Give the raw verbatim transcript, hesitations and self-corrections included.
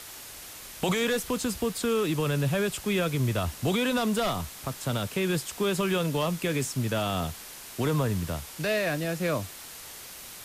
목요일의 스포츠 스포츠 이번에는 해외 축구 이야기입니다. 목요일의 남자 박찬아 케이비에스 축구 해설위원과 함께하겠습니다. 오랜만입니다. 네, 안녕하세요.